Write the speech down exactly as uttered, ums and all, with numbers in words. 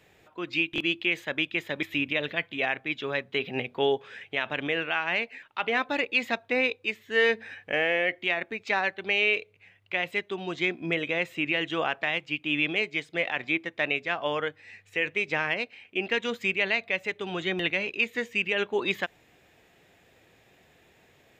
आपको जी टीवी के सभी के सभी सीरियल का टीआरपी जो है देखने को यहाँ पर मिल रहा है। अब यहाँ पर इस हफ्ते इस टीआरपी चार्ट में कैसे तुम मुझे मिल गए सीरियल जो आता है जी टीवी में, जिसमें अरिजीत तनेजा और शीर्ति झा है, इनका जो सीरियल है कैसे तुम मुझे मिल गए, इस सीरियल को इस